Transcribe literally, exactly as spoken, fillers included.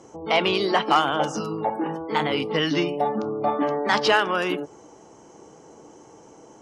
Emil la fazu, la nöjteldi, na csámolj.